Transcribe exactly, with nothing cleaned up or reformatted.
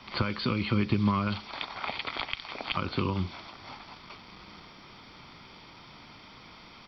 Ich zeige es euch heute mal. Also